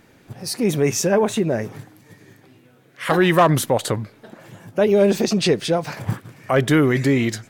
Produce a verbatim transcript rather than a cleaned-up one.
Excuse me, sir, what's your name? Harry Ramsbottom. Don't you own a fish and chip shop? I do, indeed.